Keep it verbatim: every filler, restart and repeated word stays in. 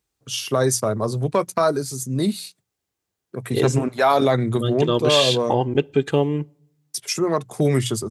Schleißheim. Also Wuppertal ist es nicht. Okay, ich habe nur ein Jahr lang gewohnt da, aber. Auch mitbekommen. Das ist bestimmt was Komisches.